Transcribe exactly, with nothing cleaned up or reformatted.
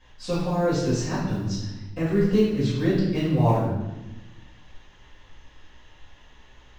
So far as this happens, everything is writ in water.